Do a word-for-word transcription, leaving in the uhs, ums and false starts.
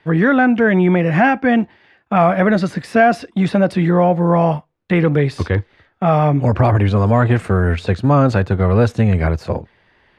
for your lender and you made it happen, uh, evidence of success, you send that to your overall database. Okay. Um, or properties on the market for six months. I took over listing and got it sold.